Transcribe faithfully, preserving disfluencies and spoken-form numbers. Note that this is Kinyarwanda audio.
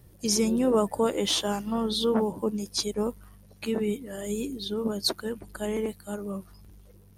Izi nyubako eshanu z'ubuhunikiro bw'ibirayi zubatswe mu Karere ka Rubavu